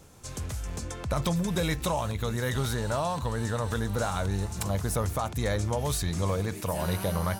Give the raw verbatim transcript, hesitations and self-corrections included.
Tanto mood elettronico, direi così, no? Come dicono quelli bravi. Eh, questo infatti è il nuovo singolo Elettronica, non a